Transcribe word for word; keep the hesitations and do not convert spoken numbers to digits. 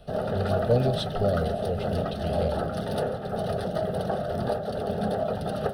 There is an abundant supply of fresh meat to be had.